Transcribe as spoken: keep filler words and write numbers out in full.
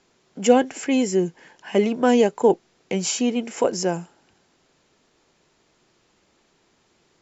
John Fraser Halimah Yacob and Shirin Fozdar